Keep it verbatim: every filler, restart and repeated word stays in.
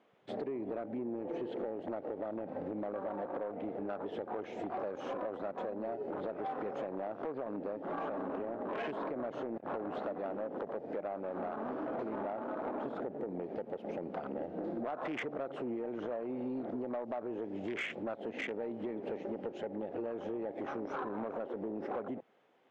Strych drabiny, wszystko oznakowane, wymalowane progi na wysokości też oznaczenia, zabezpieczenia, porządek wszędzie, wszystkie maszyny poustawiane, popodpierane na klinach, wszystko pomyte, posprzątane. Łatwiej się pracuje, lżej i nie ma obawy, że gdzieś na coś się wejdzie, coś niepotrzebnie leży, jakieś można sobie uszkodzić.